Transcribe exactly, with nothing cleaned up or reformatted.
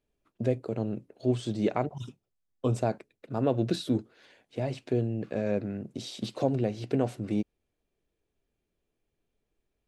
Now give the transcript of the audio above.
weg und dann rufst du die an und sag, Mama, wo bist du? Ja, ich bin, ähm, ich, ich komme gleich, ich bin auf dem Weg.